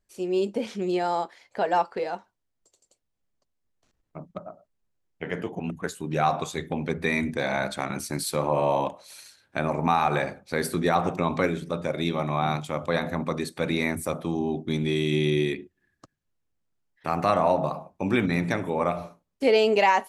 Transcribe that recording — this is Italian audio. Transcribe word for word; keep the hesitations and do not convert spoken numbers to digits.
Finite il mio colloquio. Vabbè. Perché tu comunque hai studiato, sei competente, eh, cioè nel senso è normale, se hai studiato prima o poi i risultati arrivano, eh, cioè poi anche un po' di esperienza tu, quindi tanta roba, complimenti ancora. Ti ringrazio.